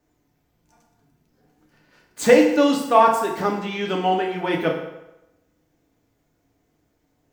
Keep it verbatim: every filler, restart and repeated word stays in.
Take those thoughts that come to you the moment you wake up